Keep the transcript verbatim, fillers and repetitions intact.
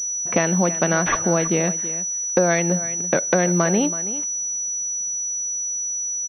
hogy van az, hogy earn, earn money.